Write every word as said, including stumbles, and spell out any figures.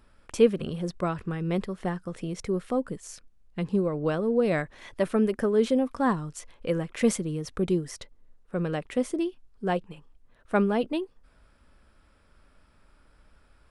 Activity has brought my mental faculties to a focus, and you are well aware that from the collision of clouds, electricity is produced. From electricity, lightning. From lightning,